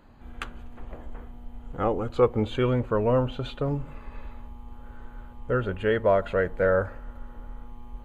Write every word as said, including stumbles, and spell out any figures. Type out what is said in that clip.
Outlets up in ceiling for alarm system. There's a J box right there.